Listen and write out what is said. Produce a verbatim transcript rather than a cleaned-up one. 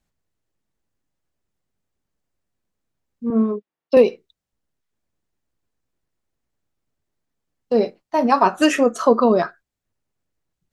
嗯，对对，但你要把字数凑够呀。